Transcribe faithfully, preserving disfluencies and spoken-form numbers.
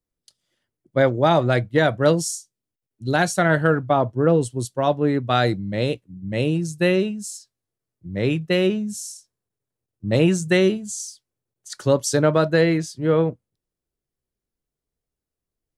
But wow, like yeah, Brills. Last time I heard about Brills was probably by May May's days, May days, May's days. It's Club Cinema days, yo.